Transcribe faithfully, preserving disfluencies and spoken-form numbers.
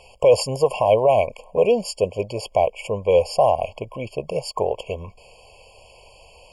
Persons of high rank were instantly dispatched from Versailles to greet and escort him.